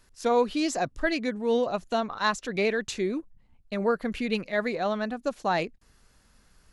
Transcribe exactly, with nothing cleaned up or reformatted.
So he's a pretty good rule of thumb astrogator too, and we're computing every element of the flight.